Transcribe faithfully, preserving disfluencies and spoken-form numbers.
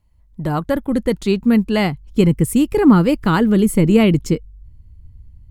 Doctor குடுத்த ட்ரீட்மெண்ட்ல எனக்கு சீக்கிரமாவே கால் வலி சரியாயிடுச்சு.